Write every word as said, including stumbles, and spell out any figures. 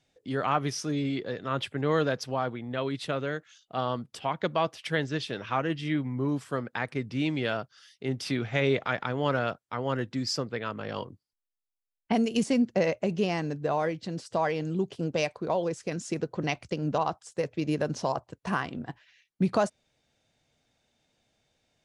You're obviously an entrepreneur. That's why we know each other. Um, talk about the transition. How did you move from academia into, hey, I, I want to I want to do something on my own? And isn't, uh, again, the origin story and looking back, we always can see the connecting dots that we didn't saw at the time. Because